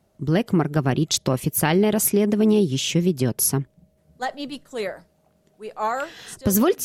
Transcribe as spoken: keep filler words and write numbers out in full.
Блэкмор говорит, что официальное расследование еще ведется. Позвольте